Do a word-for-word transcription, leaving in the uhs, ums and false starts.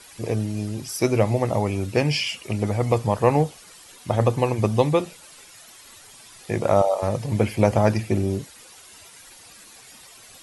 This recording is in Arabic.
الصدر عموما او البنش اللي بحب اتمرنه، بحب اتمرن بالدمبل. يبقى دمبل فلات عادي في ال...